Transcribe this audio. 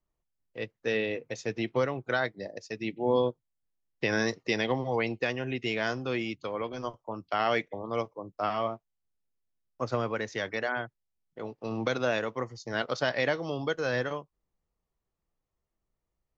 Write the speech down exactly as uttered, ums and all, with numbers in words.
Este, ese tipo era un crack, ya. Ese tipo tiene, tiene como veinte años litigando y todo lo que nos contaba y cómo nos los contaba. O sea, me parecía que era un, un verdadero profesional. O sea, era como un verdadero